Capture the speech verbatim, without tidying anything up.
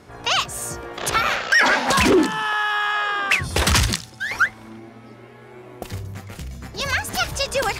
This! You must have to do it